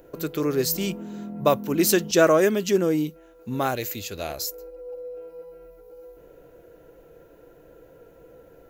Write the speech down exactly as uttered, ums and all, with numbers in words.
تروریستی به پلیس جرایم جنایی معرفی شده است.